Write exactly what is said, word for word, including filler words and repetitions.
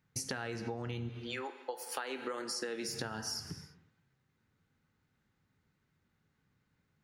star is worn in lieu of five bronze service stars.